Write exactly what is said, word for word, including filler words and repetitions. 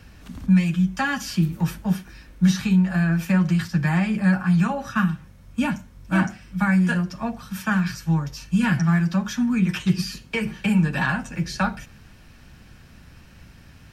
meditatie of, of misschien uh, veel dichterbij uh, aan yoga. Ja. Waar, ja, waar je dat, dat ook gevraagd wordt. Ja. En waar dat ook zo moeilijk is. I, inderdaad, exact.